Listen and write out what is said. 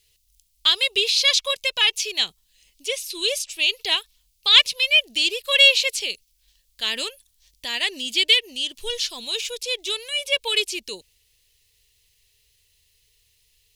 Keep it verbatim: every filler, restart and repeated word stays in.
আমি বিশ্বাস করতে পারছি না যে সুইস ট্রেনটা পাঁচ মিনিট দেরি করে এসেছে, কারণ তারা নিজেদের নির্ভুল সময়সূচির জন্যই যে পরিচিত।